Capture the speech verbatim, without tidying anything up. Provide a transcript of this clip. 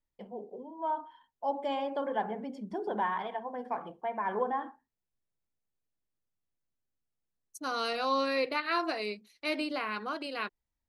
Nhiệm vụ cũng ờ, ok. Tôi được làm nhân viên chính thức rồi bà, nên là hôm nay gọi để quay bà luôn á. Trời ơi, đã vậy. Ê, đi làm á, đi làm